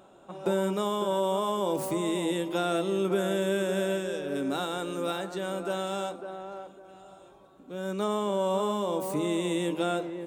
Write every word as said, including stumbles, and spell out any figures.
ربنا في قلب من وجد ربنا في قلب